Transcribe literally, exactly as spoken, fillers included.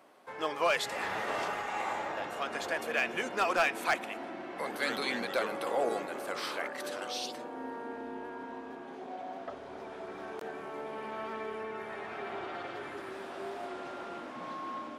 Nun, wo ist er? Dein Freund ist entweder ein Lügner oder ein Feigling. Und wenn du ihn mit deinen Drohungen verschreckt hast?